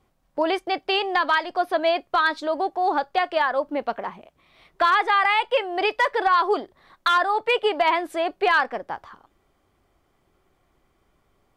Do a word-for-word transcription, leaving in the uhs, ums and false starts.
Police ने तीन नाबालिगों समेत पांच लोगों को हत्या के आरोप में पकड़ा है। कहा जा रहा है कि मृतक राहुल आरोपी की बहन से प्यार करता था।